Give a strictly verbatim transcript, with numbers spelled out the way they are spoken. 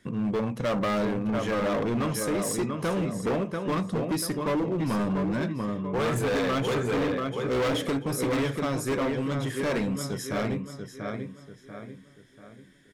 um bom trabalho um no trabalho, geral. Eu não, não sei se não tão sei bom tão quanto um psicólogo humano, né? Humano, pois é, eu acho, pois que, é, eu, eu acho que ele conseguiria fazer alguma diferença, sabe? sabe?